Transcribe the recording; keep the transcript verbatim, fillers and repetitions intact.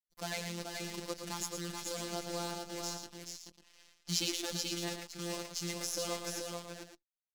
Dzisiejsza, dzisiejsza, odcinek solowy.